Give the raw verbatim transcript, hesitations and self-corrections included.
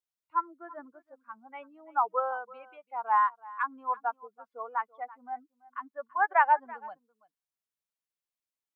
थाम गोजोन गोसोखांहोनायनि उनावबो बे बेकारा आंनि अर्डारखौ गोसोआव लाखियाखैमोन। आं जोबोद रागा जोंदोंमोन।